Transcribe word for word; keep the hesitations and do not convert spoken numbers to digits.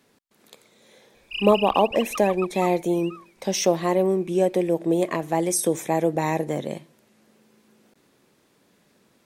ما با آب افطار میکردیم تا شوهرمون بیاد و لقمه اول سفره رو برداره.